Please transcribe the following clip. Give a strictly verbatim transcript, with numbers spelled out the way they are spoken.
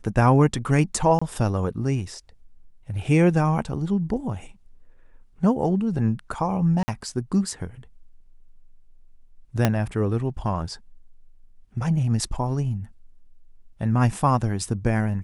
that thou wert a great tall fellow at least, and here thou art a little boy, no older than Karl Max the gooseherd." Then, after a little pause, "My name is Pauline, and my father is the Baron